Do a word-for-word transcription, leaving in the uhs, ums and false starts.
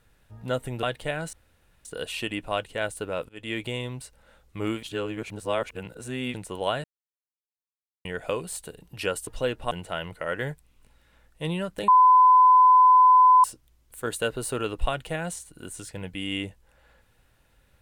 Nothing to Podcast, a shitty podcast about video games, movies, daily versions, large, and seasons of life. I'm your host, Just to Play Pod in Time Carter. And you know, thanks for first episode of the podcast. This is going to be